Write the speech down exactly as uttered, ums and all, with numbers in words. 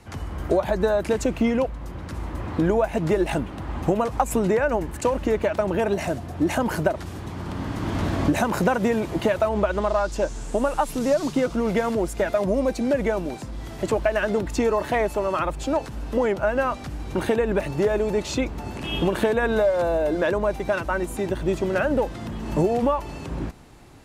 واحد ثلاثة كيلو الواحد ديال اللحم. هما الاصل ديالهم في تركيا كيعطيهم غير اللحم، اللحم خضر، اللحم خضر ديال كيعطيهم بعض المرات. هما الاصل ديالهم كياكلوا الكاموس، كيعطيهم هما تما الكاموس، حيت وقيلا عندهم كثير ورخيص ولا ما عرفت شنو. المهم انا من خلال البحث ديالي وداك الشيء ومن خلال المعلومات اللي كان عطاني السيد اللي خديته من عنده، هما